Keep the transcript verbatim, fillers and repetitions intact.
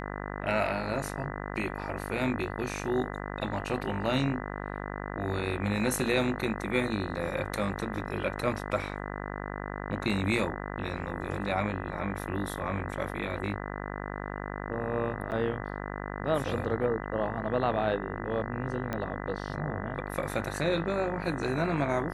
آه، ناسهم بي- حرفيا بيخشوا ماتشات اونلاين، ومن الناس اللي هي ممكن تبيع الاكونتات بت- الاكونت بتاعها، ممكن يبيعه لانه بيقول لي عامل عامل فلوس وعامل مش عارف ايه عليه. اه ايوه. لا انا ف... مش الدرجات دي بصراحه، انا بلعب عادي اللي هو بننزل نلعب بس، انت فاهم. ف... فتخيل بقى واحد زي ده انا ملعبوش